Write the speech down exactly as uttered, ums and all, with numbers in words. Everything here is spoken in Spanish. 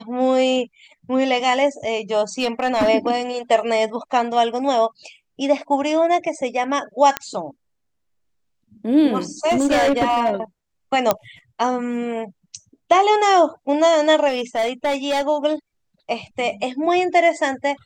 muy, muy legales, eh, yo siempre navego en internet buscando algo nuevo y descubrí una que se llama Watson. No Mm, sé si nunca he allá, escuchado. bueno, am, dale una, una, una revisadita allí a Google. Este, es muy interesante